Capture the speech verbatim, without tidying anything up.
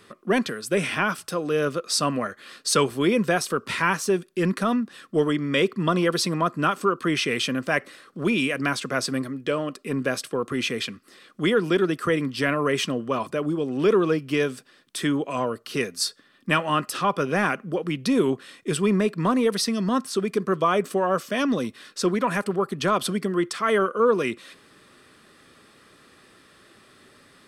renters. They have to live somewhere. So if we invest for passive income where we make money every single month, not for appreciation. In fact, we at Master Passive Income don't invest for appreciation. We are literally creating generational wealth that we will literally give to our kids. Now, on top of that, what we do is we make money every single month so we can provide for our family, so we don't have to work a job, so we can retire early.